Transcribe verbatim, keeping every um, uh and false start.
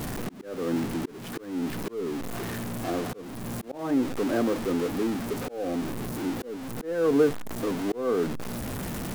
together and you can get a strange brew. Uh, the line from Emerson that leads the poem, he says, fair list of words